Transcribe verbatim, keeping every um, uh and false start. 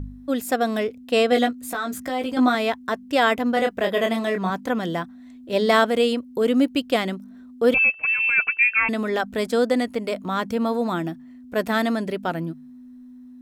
ഉത്സവങ്ങൾ കേവലം സാംസ്കാരികമായ അത്യാഢംബര പ്രകടനങ്ങൾ മാത്രമല്ല, എല്ലാവരെയും ഒരുമിപ്പിക്കാനും ഒരുമിക്കാനുമുള്ള പ്രചോദനത്തിന്റെ മാധ്യമവുമാണ് പ്രധാനമന്ത്രി പറഞ്ഞു.